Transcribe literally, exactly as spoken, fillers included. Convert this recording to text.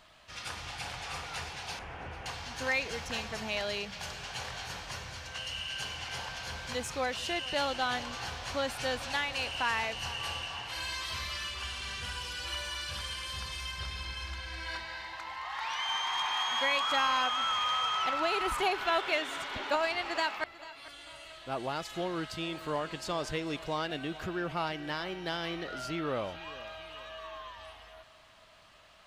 Great routine from Haley. The score should build on Callista's nine eight five. Great job. And way to stay focused going into that first. That last floor routine for Arkansas is Haley Klein, a new career high nine nine zero.